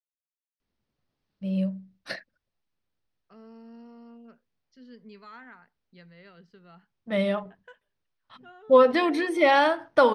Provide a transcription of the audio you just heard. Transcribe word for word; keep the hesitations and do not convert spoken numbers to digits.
没有。呃，就是尼瓦拉也没有是吧？没有。我就之前抖